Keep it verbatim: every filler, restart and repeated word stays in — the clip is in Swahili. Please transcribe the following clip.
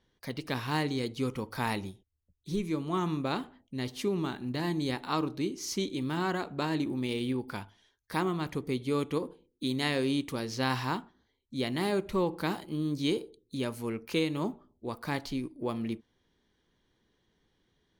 katika hali ya joto kali. Hivyo mwamba na chuma ndani ya ardhi si imara bali umeyeyuka, kama matope joto inayoitwa zaha yanayotoka nje ya volkano wakati wa mlipuko.